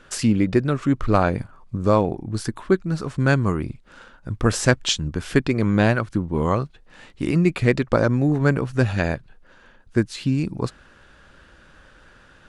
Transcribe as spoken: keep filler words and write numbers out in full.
Celie did not reply, though with the quickness of memory and perception befitting a man of the world, he indicated by a movement of the head that he was